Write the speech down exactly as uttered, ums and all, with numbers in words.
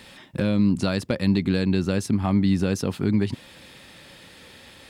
Ähm, sei es bei Ende Gelände, sei es im Humvee, sei es auf irgendwelchen